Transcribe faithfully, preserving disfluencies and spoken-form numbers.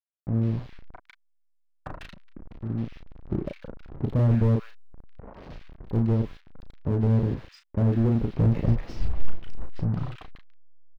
kita buat buat order stadion untuk X. Nah,